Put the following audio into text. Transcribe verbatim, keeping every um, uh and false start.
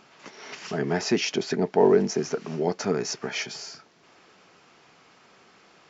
My message to Singaporeans is that water is precious.